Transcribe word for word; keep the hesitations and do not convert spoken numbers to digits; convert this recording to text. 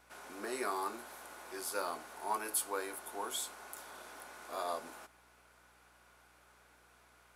Mayon is um, on its way, of course. Um,